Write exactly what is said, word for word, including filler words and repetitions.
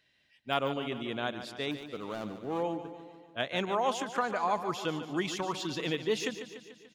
not only in the United States, but around the world. Uh, and we're also trying to offer some resources in addition